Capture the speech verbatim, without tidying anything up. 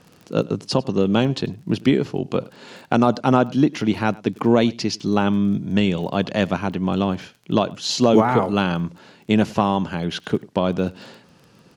at the top of the mountain. It was beautiful, but and I'd and I'd literally had the greatest lamb meal I'd ever had in my life, like slow wow. cooked lamb in a farmhouse cooked by the